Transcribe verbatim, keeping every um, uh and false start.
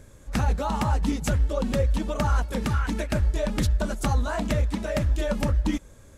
हैगा आगी जट्टों ने की बरात, किते कट्टे पिस्टल चलाएंगे, किते एक के वोटी